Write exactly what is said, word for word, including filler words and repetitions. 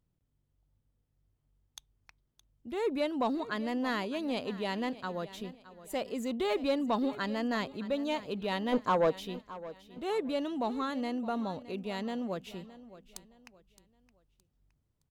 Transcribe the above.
Debien bɔ ho anan a yenya aduanan awɔtwe. Sɛ izi debien bɔ ho anan a ibenya aduanan awɔtwe. Debien bɔ ho anan ba ma aduanan wɔtwe.